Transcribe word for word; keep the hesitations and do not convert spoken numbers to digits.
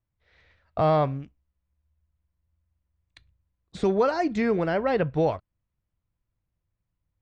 Um, so what I do when I write a book